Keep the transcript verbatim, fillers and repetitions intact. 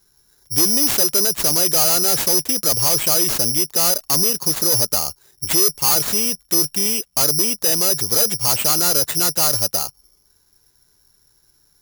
દિલ્હી સલ્તનત સમયગાળાના સૌથી પ્રભાવશાળી સંગીતકાર અમીર ખુસરો હતા, જે ફારસી, તુર્કી, અરબી તેમજ વ્રજ ભાષાના રચનાકાર હતા.